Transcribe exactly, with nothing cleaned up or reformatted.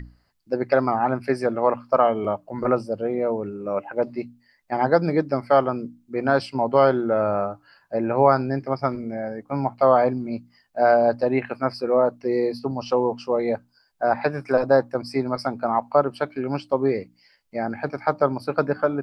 ده بيتكلم عن عالم فيزياء اللي هو اللي اخترع القنبلة الذرية وال- والحاجات دي. يعني عجبني جدا فعلا، بيناقش موضوع ال- اللي هو إن أنت مثلا يكون محتوى علمي، آه، تاريخي في نفس الوقت، آه، أسلوب مشوق شوية. آه، حتة الأداء التمثيلي مثلا كان عبقري بشكل مش طبيعي. يعني حتة حتى الموسيقى دي خلت